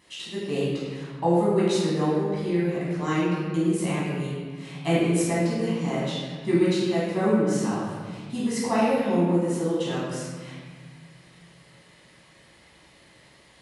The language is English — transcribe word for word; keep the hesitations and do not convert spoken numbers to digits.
to the gate, over which the noble peer had climbed in his agony, and inspected the hedge through which he had thrown himself, he was quite at home with his little jokes,